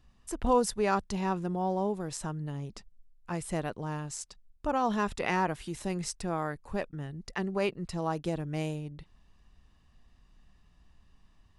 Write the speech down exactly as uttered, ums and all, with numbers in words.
"Suppose we ought to have them all over some night," I said at last. "But I'll have to add a few things to our equipment and wait until I get a maid."